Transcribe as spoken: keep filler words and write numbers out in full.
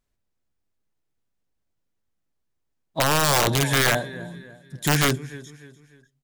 哦，就是就是